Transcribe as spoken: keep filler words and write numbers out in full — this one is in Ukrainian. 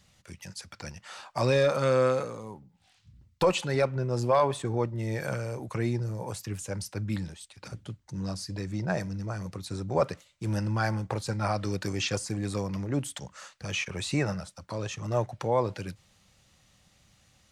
відповідь на це питання. Але е, точно я б не назвав сьогодні е, Україну острівцем стабільності. Так? Тут у нас іде війна, і ми не маємо про це забувати. І ми не маємо про це нагадувати весь час цивілізованому людству. Так, що Росія на нас напала, що вона окупувала територію.